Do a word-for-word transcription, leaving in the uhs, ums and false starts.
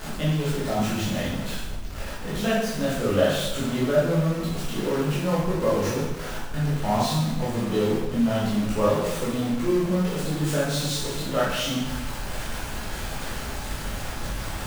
any of the countries named. It led, nevertheless, to the abandonment of the original proposal and the passing of a bill in nineteen twelve for the improvement of the defences of the Dutch Sea